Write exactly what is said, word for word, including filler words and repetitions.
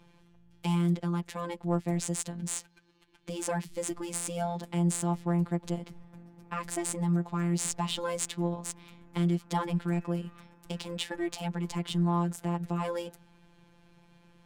and electronic warfare systems. These are physically sealed and software encrypted. Accessing them requires specialized tools, and if done incorrectly, it can trigger tamper detection logs that violate